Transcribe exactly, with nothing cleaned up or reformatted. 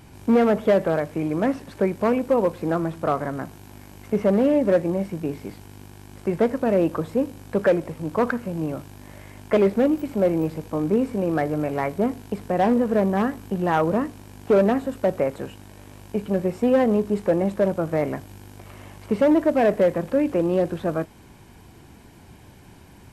Μια ματιά τώρα, φίλοι μας, στο υπόλοιπο απόψινό μας πρόγραμμα. Στις εννέα οι βραδινές ειδήσεις. Στις δέκα παρά είκοσι το καλλιτεχνικό καφενείο. Καλεσμένοι της σημερινής εκπομπής είναι η Μάγια Μελάγια, η Σπεράνζα Βρανά, η Λάουρα και ο Νάσος Πατέτσος. Η σκηνοθεσία ανήκει στον Νέστορα Παβέλα. Στις έντεκα παρά τέταρτο η ταινία του Σαββατού.